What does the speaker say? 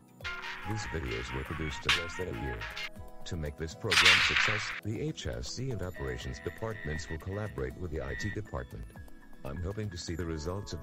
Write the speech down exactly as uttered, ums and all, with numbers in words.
These videos were produced in less than a year. To make this program success, the H S C and operations departments will collaborate with the I T department. I'm hoping to see the results of